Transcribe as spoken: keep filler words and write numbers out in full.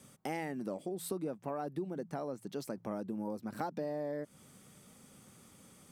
And the whole sugya of Paraduma to tell us that just like Paraduma was mechaper,